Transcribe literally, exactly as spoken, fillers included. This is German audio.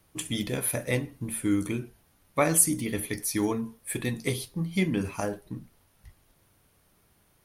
Und wieder verenden Vögel, weil sie die Reflexion für den echten Himmel halten.